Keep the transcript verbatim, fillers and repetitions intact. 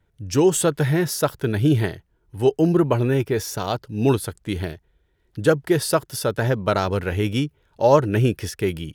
جو سطحیں سخت نہیں ہیں وہ عمر بڑھنے کے ساتھ مڑ سکتی ہیں، جبکہ سخت سطح برابر رہے گی اور نہیں کھسکے گی۔